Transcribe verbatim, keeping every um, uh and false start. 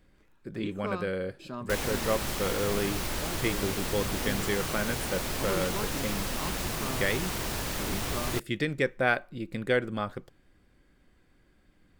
the one of the retro drops for early people who bought the Gen Zero planets that uh, the king gave. If you didn't get that, you can go to the market.